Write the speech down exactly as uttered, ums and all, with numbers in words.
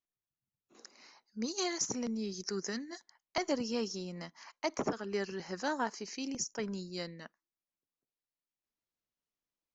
Mi ara slen yigduden ad rgagin, ad d-teɣli rrehba ɣef Ifiliṣṭiniyen.